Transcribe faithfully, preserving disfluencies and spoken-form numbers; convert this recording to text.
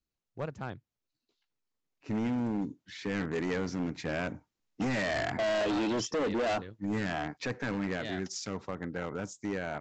What a time. Can you share videos in the chat? Yeah. Uh, you just did, yeah. Yeah. Check that link out, yeah. dude. It's so fucking dope. That's the uh,